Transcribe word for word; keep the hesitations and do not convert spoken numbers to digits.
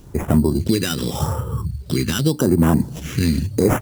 Estambul. Cuidado. Cuidado, Calimán. Sí. Es